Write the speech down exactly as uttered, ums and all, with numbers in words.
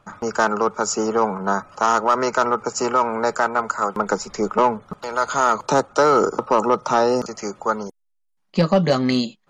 มีการลดภาษีลงนะถ้าหากว่ามีการลดภาษีลงในการนำเข้ามันก็สิถูกลงในราคาแท็กเตอร์พวกรถไถสิถูกกว่านี้เกี่ยวกับเรื่องนี้